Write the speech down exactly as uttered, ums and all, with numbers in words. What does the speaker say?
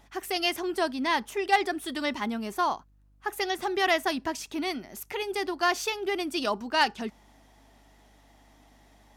학생의 성적이나 출결 점수 등을 반영해서 학생을 선별해서 입학시키는 스크린 제도가 시행되는지 여부가 결